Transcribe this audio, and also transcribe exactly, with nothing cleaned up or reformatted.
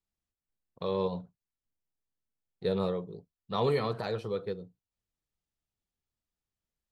اه. يا نهار ابيض، انا عمري ما عملت حاجه شبه كده.